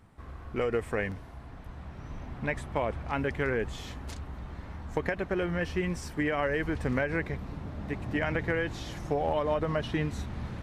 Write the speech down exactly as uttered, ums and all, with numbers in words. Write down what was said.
loader frame. Next part, undercarriage. For Caterpillar machines we are able to measure the undercarriage. For all other machines